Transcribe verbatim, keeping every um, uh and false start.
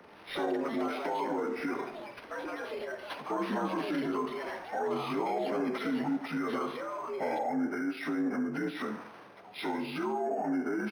Personal procedure. Personal procedure. R zero and the T group together uh, on the A string and the D string. So zero on the A